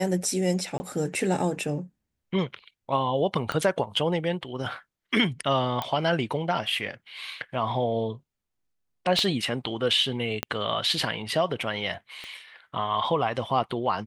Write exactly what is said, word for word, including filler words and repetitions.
样的机缘巧合去了澳洲？嗯，啊、我本科在广州那边读的，呃，华南理工大学，然后，但是以前读的是那个市场营销的专业，啊、后来的话读完